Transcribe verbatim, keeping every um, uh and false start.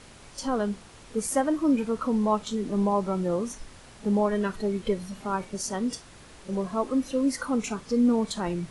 Tell him the seven hundred will come marching into Marlborough Mills the morning after he gives the five per cent, and will help him through his contract in no time.